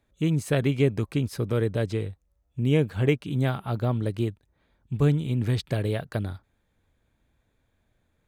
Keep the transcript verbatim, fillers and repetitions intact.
ᱤᱧ ᱥᱟᱹᱨᱤᱜᱮ ᱫᱩᱠᱤᱧ ᱥᱚᱫᱚᱨ ᱮᱫᱟ ᱡᱮ ᱱᱤᱭᱟᱹ ᱜᱷᱟᱹᱲᱤᱠ ᱤᱧᱟᱹᱜ ᱟᱜᱟᱢ ᱞᱟᱹᱜᱤᱫ ᱵᱟᱹᱧ ᱤᱱᱵᱷᱮᱥᱴ ᱫᱟᱲᱮᱭᱟᱜ ᱠᱟᱱᱟ ᱾